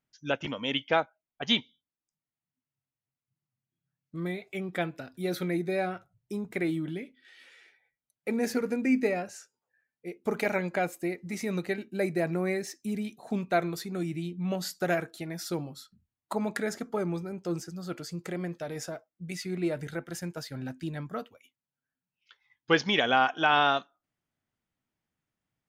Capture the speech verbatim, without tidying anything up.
Latinoamérica allí. Me encanta y es una idea increíble. En ese orden de ideas, eh, porque arrancaste diciendo que la idea no es ir y juntarnos, sino ir y mostrar quiénes somos. ¿Cómo crees que podemos entonces nosotros incrementar esa visibilidad y representación latina en Broadway? Pues mira, la, la,